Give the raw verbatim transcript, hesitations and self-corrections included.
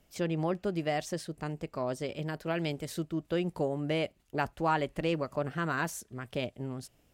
molto diverse su tante cose e naturalmente su tutto incombe l'attuale tregua con Hamas, ma che non